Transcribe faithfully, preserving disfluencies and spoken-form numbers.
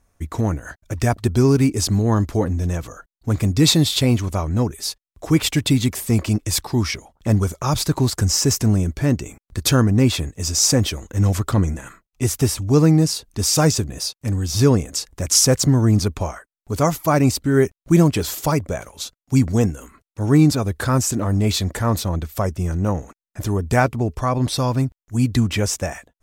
Corner, adaptability is more important than ever. When conditions change without notice, quick strategic thinking is crucial, and with obstacles consistently impending, determination is essential in overcoming them. It's this willingness, decisiveness, and resilience that sets Marines apart. With our fighting spirit, we don't just fight battles, we win them. Marines are the constant our nation counts on to fight the unknown, and through adaptable problem solving, we do just that.